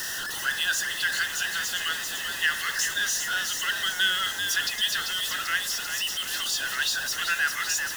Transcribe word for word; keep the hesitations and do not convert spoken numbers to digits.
Bei dir ist nämlich ja kein Sinn, dass wenn man erwachsen ist, sobald man eine Zentimeterhöhe von eins Komma siebenundvierzig erreicht hat, ist man dann erwachsen.